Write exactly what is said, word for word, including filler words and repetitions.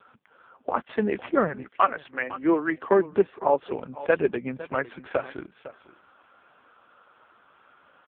Watson, if you're an honest man, you'll record this also and set it against my successes.